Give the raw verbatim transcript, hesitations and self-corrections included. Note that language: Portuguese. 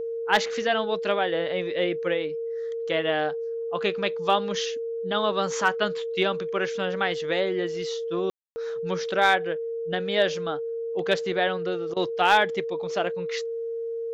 acho que fizeram um bom trabalho aí, aí por aí. Que era, ok, como é que vamos não avançar tanto tempo e pôr as pessoas mais velhas e isso tudo. Mostrar na mesma o que eles tiveram de, de lutar, tipo, a começar a conquistar